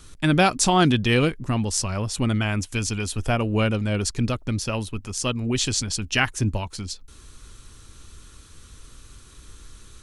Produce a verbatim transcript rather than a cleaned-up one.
And about time to do it, grumbles Silas, when a man's visitors, without a word of notice, conduct themselves with the sudden viciousness of jacks in boxes.